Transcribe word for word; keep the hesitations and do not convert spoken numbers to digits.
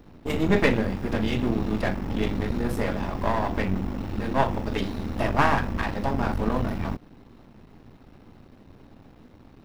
อันนี้ไม่เป็นเลยคือตอนนี้ดูดูจากเรียนเนื้อเซลล์แล้วก็เป็นเนื้องอกปกติแต่ว่าอาจจะต้องมาโฟลโล่หน่อยครับ